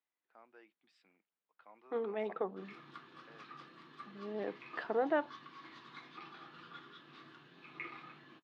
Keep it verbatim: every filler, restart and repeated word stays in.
Kanada'ya gitmişsin. Kanada'da Hı, Vancouver. Evet. Ee, Kanada